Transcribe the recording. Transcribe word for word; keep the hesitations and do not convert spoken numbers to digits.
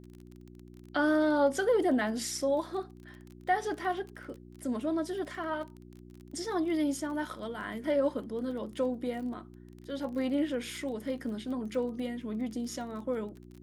呃，这个有点难说，但是它是可怎么说呢？就是它，就像郁金香在荷兰，它也有很多那种周边嘛，就是它不一定是树，它也可能是那种周边，什么郁金香啊，或者